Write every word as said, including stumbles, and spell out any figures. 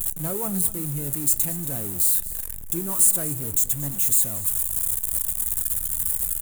No one has been here these ten days. Do not stay here to torment yourself.